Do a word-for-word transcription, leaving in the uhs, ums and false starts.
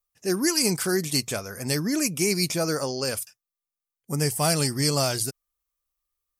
They really encouraged each other, and they really gave each other a lift when they finally realized that